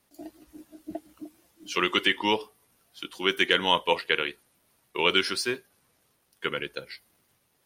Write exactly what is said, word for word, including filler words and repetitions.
Sur le côté cour se trouvait également un porche-galerie, au rez-de-chaussée comme à l'étage.